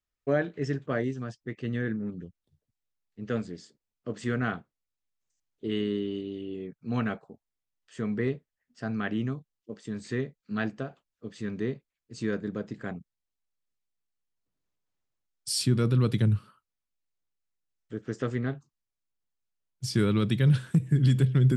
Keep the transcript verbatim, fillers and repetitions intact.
¿Cuál es el país más pequeño del mundo? Entonces, opción A, eh, Mónaco. Opción B, San Marino. Opción C, Malta. Opción D, Ciudad del Vaticano. Ciudad del Vaticano. Respuesta final. Ciudad del Vaticano. Literalmente